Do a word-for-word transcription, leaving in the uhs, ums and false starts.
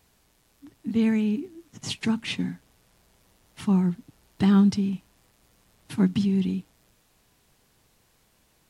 very structure for bounty, for beauty.